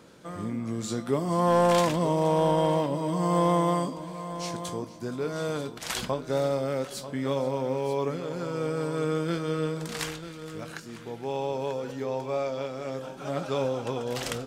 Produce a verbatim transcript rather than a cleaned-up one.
این روزگار چطور دلت طاقت بیاره وقتی بابا یاور نداره.